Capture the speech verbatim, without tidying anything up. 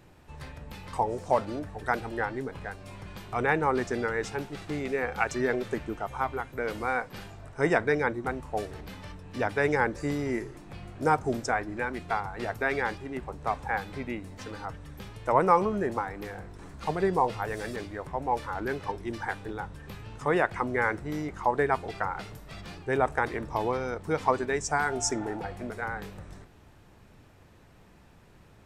ของผลของการทำงานนี่เหมือนกันเอาแน่นอนเลยเจเนอเรชันพี่ๆเนี่ยอาจจะยังติดอยู่กับภาพลักษณ์เดิมว่าเฮ้ยอยากได้งานที่มั่นคงอยากได้งานที่น่าภูมิใจมีหน้ามีตาอยากได้งานที่มีผลตอบแทนที่ดีใช่ไหมครับแต่ว่าน้องรุ่นใหม่ๆเนี่ยเขาไม่ได้มองหาอย่างนั้นอย่างเดียวเขามองหาเรื่องของ impact เป็นหลักเขาอยากทำงานที่เขาได้รับโอกาสได้รับการ empower เพื่อเขาจะได้สร้างสิ่งใหม่ๆขึ้นมาได้